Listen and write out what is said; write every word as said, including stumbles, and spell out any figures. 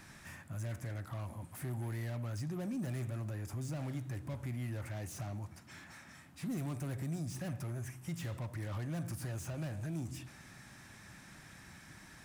az er té el-nek a főgóriában az időben, minden évben oda jött hozzám, hogy itt egy papír, írjak rá egy számot. És mindig mondtam neki, hogy nincs, nem tudom, kicsi a papírra, hogy nem tudsz olyan számot, de nincs.